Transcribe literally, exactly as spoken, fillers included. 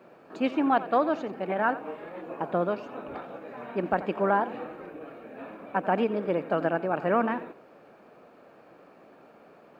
Muchísimo a todos en general, a todos, y en particular a Tarín, el director de Radio Barcelona.